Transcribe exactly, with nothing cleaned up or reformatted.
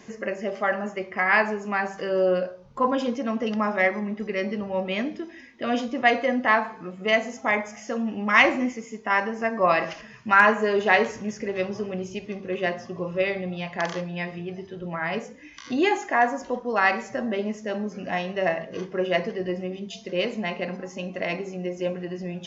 para as reformas de casas, mas uh, como a gente não tem uma verba muito grande no momento, então a gente vai tentar ver essas partes que são mais necessitadas agora. Mas uh, já inscrevemos o município em projetos do governo, Minha Casa Minha Vida e tudo mais. E as casas populares também estamos ainda, o projeto de dois mil e vinte e três, né, que eram para ser entregues em dezembro de dois mil e vinte e